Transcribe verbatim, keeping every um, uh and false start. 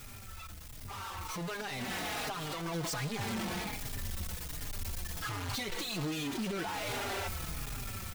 福本来当中拢知影，这智慧伊都来。